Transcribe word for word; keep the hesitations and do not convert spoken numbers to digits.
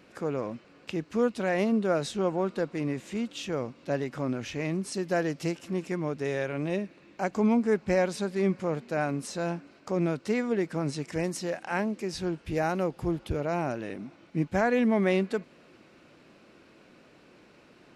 piccolo, che pur traendo a sua volta beneficio dalle conoscenze, dalle tecniche moderne, ha comunque perso di importanza con notevoli conseguenze anche sul piano culturale. Mi pare il momento